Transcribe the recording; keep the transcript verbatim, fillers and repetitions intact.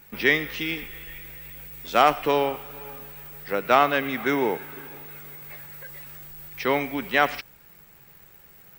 Dzięki za to, że dane mi było w ciągu dnia